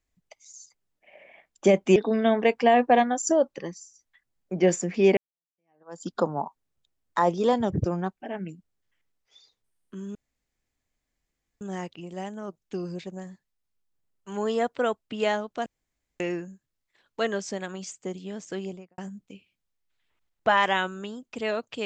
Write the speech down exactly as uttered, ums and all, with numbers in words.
¿Ya tiene algún nombre clave para nosotras? Yo sugiero algo así como Águila Nocturna para mí. Mm, águila nocturna. Muy apropiado para... Bueno, suena misterioso y elegante. Para mí creo que